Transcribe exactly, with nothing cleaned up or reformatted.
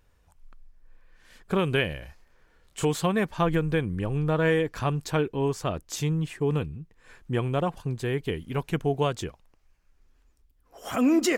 그런데 조선에 파견된 명나라의 감찰 의사 진효는 명나라 황제에게 이렇게 보고하죠. 황제,